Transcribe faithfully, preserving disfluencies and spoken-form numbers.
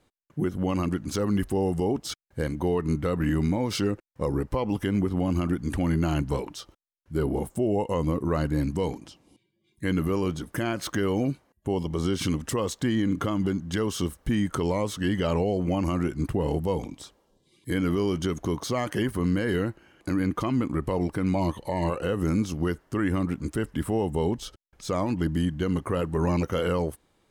with one hundred seventy-four votes, and Gordon W. Mosher, a Republican, with one hundred twenty-nine votes. There were four other write-in votes. In the village of Catskill, for the position of trustee, incumbent Joseph P. Kolosky got all one hundred twelve votes. In the village of Coxsackie, for mayor, an incumbent Republican Mark R. Evans with three hundred fifty-four votes soundly beat Democrat Veronica L.